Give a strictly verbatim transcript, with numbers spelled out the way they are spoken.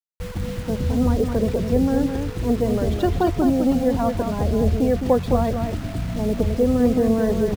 The sunlight is going to get dimmer and dimmer. It's just like when you leave your house at night and you see your porch light, and it gets dimmer and dimmer as you